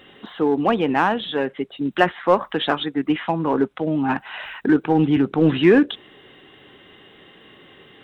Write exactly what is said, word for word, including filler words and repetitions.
Au Moyen Âge, c'est une place forte chargée de défendre le pont, le pont dit le pont vieux,